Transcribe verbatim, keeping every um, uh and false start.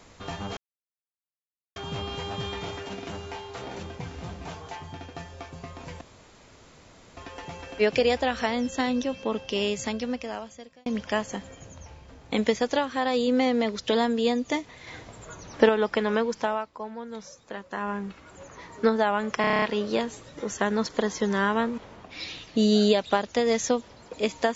Yo quería trabajar en Sanyo porque Sanyo me quedaba cerca de mi casa. Empecé a trabajar ahí, me, me gustó el ambiente, pero lo que no me gustaba cómo nos trataban. Nos daban carrillas, o sea, nos presionaban. Y aparte de eso, estas